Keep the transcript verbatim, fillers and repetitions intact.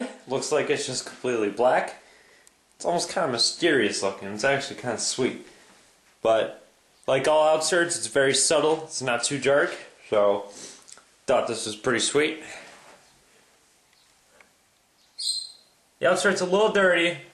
looks like it's just completely black. It's almost kind of mysterious looking. It's actually kind of sweet. But like all outserts, it's very subtle. It's not too dark. So thought this was pretty sweet. The outsert's a little dirty.